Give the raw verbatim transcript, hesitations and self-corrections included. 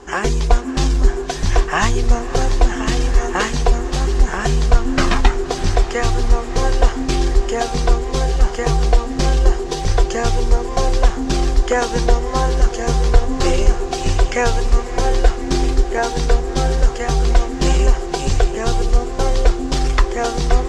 Calvin,